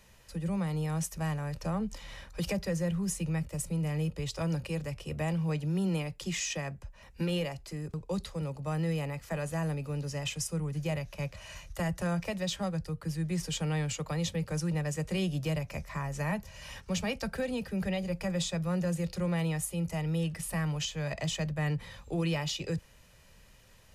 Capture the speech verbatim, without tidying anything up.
hogy Románia azt vállalta, hogy kétezer-húszig megtesz minden lépést annak érdekében, hogy minél kisebb méretű otthonokban nőjenek fel az állami gondozásra szorult gyerekek. Tehát a kedves hallgatók közül biztosan nagyon sokan ismerik az úgynevezett régi gyerekek házát. Most már itt a környékünkön egyre kevesebb van, de azért Románia szinten még számos esetben óriási öt